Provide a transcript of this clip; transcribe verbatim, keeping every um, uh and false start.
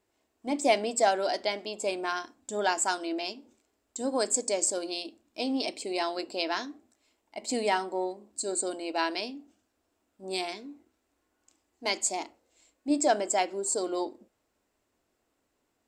Nếp chè mi chào rồi ở trên pi chạy mà đô là sao nè mấy đô có chết để số gì anh đi ép phiêu yang với kẻ ba ép phiêu yang cô cho số nè ba mấy nhang mẹ chè mi chào mẹ chạy phụ solo